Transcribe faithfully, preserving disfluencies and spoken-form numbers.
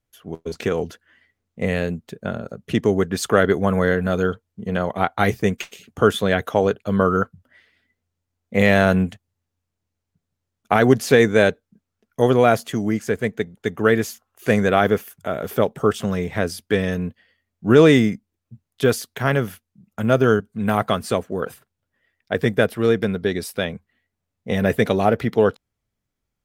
was killed. And uh, people would describe it one way or another. You know, I, I think personally, I call it a murder. And I would say that over the last two weeks, I think the, the greatest thing that I've uh, felt personally has been really just kind of another knock on self-worth. I think that's really been the biggest thing. And I think a lot of people are